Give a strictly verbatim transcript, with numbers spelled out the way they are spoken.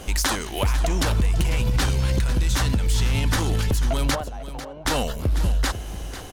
chicks do. I do what they can't do. Condition them shampoo. Two in one like boom, boom.